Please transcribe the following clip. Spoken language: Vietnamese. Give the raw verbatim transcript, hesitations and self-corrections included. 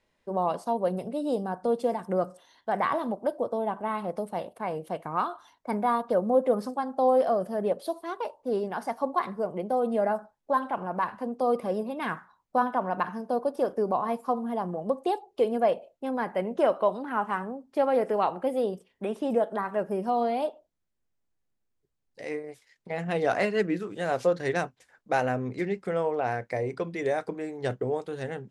Từ bỏ so với những cái gì mà tôi chưa đạt được, và đã là mục đích của tôi đặt ra thì tôi phải phải phải có. Thành ra, kiểu, môi trường xung quanh tôi ở thời điểm xuất phát ấy, thì nó sẽ không có ảnh hưởng đến tôi nhiều đâu. Quan trọng là bản thân tôi thấy như thế nào, quan trọng là bản thân tôi có chịu từ bỏ hay không, hay là muốn bước tiếp, kiểu như vậy. Nhưng mà tính, kiểu, cũng hào thắng, chưa bao giờ từ bỏ một cái gì, đến khi được đạt được thì thôi ấy. Ê, nghe hay nhỉ? Ê, thế ví dụ như là tôi thấy là bà làm Uniqlo là cái công ty đấy là công ty Nhật, đúng không? Tôi thấy là